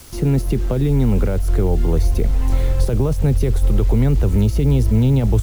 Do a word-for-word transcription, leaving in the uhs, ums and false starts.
по Ленинградской области. Согласно тексту документа, внесение изменений об